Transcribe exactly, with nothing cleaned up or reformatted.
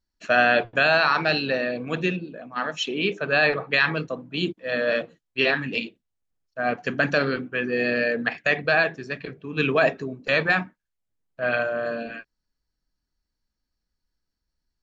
فده عمل موديل ما اعرفش ايه، فده يروح جاي يعمل تطبيق آه، بيعمل ايه. فبتبقى انت ب- ب- محتاج بقى تذاكر طول الوقت ومتابع. آه،